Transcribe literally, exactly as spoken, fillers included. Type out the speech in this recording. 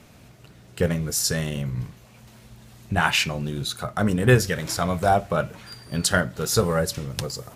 getting the same national news. Co- I mean, it is getting some of that, but in terms, the civil rights movement was a